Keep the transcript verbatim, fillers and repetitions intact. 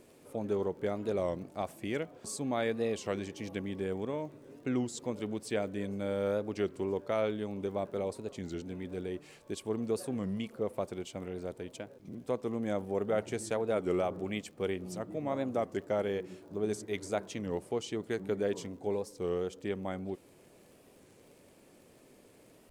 fond european de la AFIR. Suma e de șaizeci și cinci de mii de euro, plus contribuția din bugetul local, undeva pe la o sută cincizeci de mii de lei. Deci vorbim de o sumă mică față de ce am realizat aici. Toată lumea vorbea ce se audea de la bunici, părinți. Acum avem date care dovedesc exact cine au fost și eu cred că de aici încolo să știe mai mult.